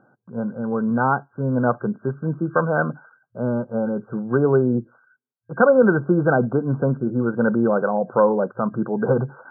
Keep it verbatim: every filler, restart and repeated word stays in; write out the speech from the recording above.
and, and we're not seeing enough consistency from him. And, and it's really, coming into the season, I didn't think that he was going to be like an all-pro like some people did.